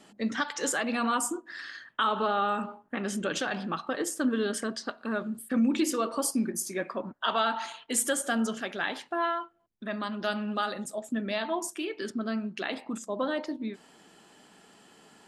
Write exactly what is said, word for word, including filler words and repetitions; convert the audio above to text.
intakt ist einigermaßen. Aber wenn das in Deutschland eigentlich machbar ist, dann würde das halt äh, vermutlich sogar kostengünstiger kommen. Aber ist das dann so vergleichbar, wenn man dann mal ins offene Meer rausgeht? Ist man dann gleich gut vorbereitet? Wie